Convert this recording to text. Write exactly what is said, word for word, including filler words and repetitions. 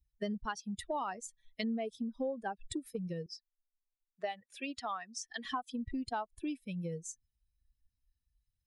Then pat him twice and make him hold up two fingers. Then three times and have him put up three fingers.